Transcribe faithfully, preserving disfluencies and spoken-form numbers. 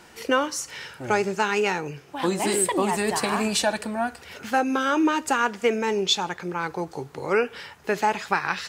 Nos, roedd y dda iawn. Oedd y teulu i siarad Cymraeg? Fy mam a dad ddim yn siarad Cymraeg o gwbl. Fy ferch fach,